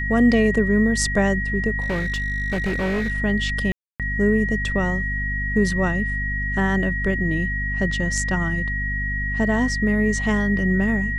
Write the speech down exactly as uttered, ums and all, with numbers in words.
One day the rumor spread through the court that the old French king, Louis the Twelfth, whose wife, Anne of Brittany, had just died, had asked Mary's hand in marriage.